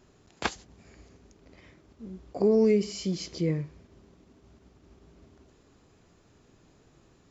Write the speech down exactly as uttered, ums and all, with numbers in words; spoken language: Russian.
голые сиськи